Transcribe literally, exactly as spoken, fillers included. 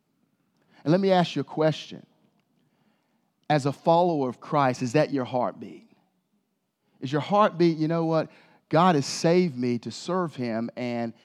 And let me ask you a question. As a follower of Christ, is that your heartbeat? Is your heartbeat, you know what? God has saved me to serve him, and